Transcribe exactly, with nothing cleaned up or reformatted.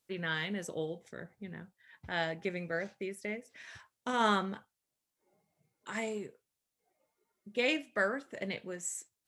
fifty-nine is old for, you know, uh, giving birth these days. Um, I gave birth and it was